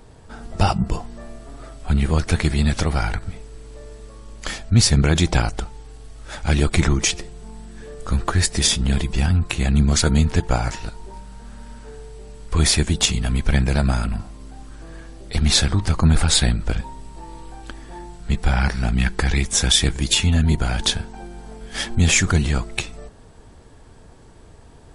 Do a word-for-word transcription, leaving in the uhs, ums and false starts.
Babbo, ogni volta che viene a trovarmi, mi sembra agitato, ha gli occhi lucidi, con questi signori bianchi animosamente parla. Poi si avvicina, mi prende la mano e mi saluta come fa sempre. Mi parla, mi accarezza, si avvicina e mi bacia, mi asciuga gli occhi.